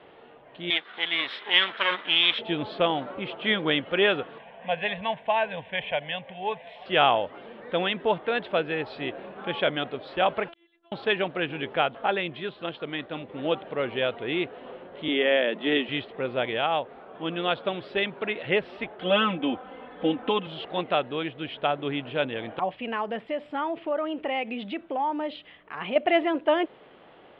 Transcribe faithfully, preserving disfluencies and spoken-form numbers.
que eles entram em extinção, extinguem a empresa, mas eles não fazem o fechamento oficial. Então é importante fazer esse fechamento oficial para que não sejam prejudicados. Além disso, nós também estamos com outro projeto aí, que é de registro empresarial, onde nós estamos sempre reciclando com todos os contadores do estado do Rio de Janeiro. Então, ao final da sessão, foram entregues diplomas a representantes